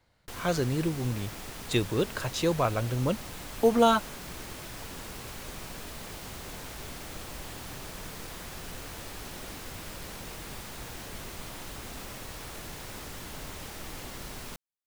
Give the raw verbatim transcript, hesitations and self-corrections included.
हाजोनि रुगुंनि जोबोद खाथियाव बारलांदोंमोन, अब्ला